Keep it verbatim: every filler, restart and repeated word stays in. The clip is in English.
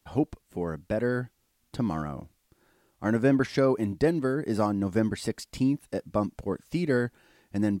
hope for a better tomorrow. Our November show in Denver is on November sixteenth at Buntport Theater, and then